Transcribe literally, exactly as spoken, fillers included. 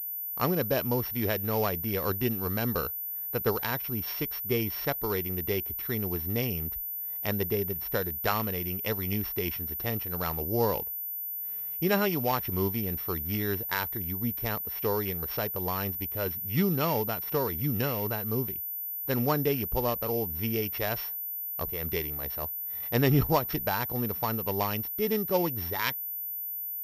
I'm going to bet most of you had no idea or didn't remember that there were actually six days separating the day Katrina was named and the day that it started dominating every news station's attention around the world. You know how you watch a movie and for years after you recount the story and recite the lines because you know that story, you know that movie. Then one day you pull out that old V H S, okay, I'm dating myself, and then you watch it back only to find that the lines didn't go exact